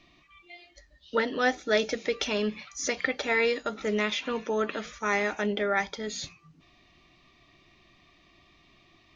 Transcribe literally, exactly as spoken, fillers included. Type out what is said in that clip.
Wentworth later became secretary of the National Board of Fire Underwriters.